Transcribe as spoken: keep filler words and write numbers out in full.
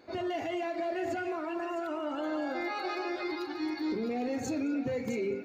दिल है अगर जमाना मेरी जिंदगी